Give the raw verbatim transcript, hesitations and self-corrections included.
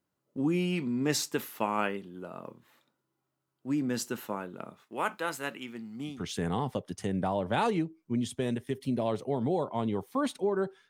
We mystify love. We mystify love. What does that even mean? Percent off up to ten dollars value when you spend fifteen dollars or more on your first order